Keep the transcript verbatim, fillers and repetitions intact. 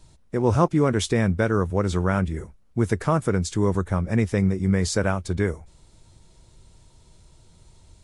It will help you understand better of what is around you, with the confidence to overcome anything that you may set out to do.